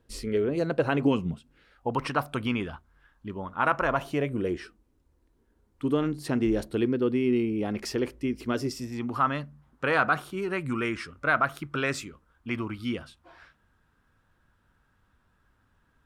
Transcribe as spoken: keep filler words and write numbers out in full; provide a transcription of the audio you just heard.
συγκεκριμένα για να πεθάνει κόσμος. Όπως και τα αυτοκίνητα. Λοιπόν, άρα πρέπει να υπάρχει regulation. Τούτον σε αντιδιαστολή με το ότι η ανεξέλεκτη, θυμάσαι τη συζήτηση που είχαμε, πρέπει να υπάρχει regulation, πρέπει να υπάρχει πλαίσιο λειτουργίας.